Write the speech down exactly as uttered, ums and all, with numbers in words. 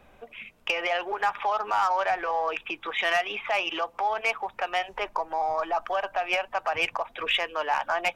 que de alguna forma ahora lo institucionaliza y lo pone justamente como la puerta abierta para ir construyéndola, ¿no? En